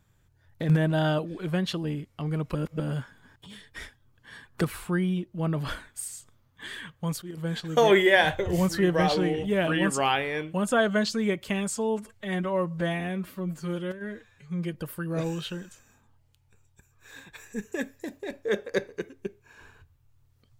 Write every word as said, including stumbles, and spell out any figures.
And then uh, eventually, I'm gonna put the the free one of us. Once we eventually, get, oh yeah, once free we eventually, Raul, yeah, free once, Ryan. Once I eventually get canceled and or banned from Twitter, you can get the free Raul shirts.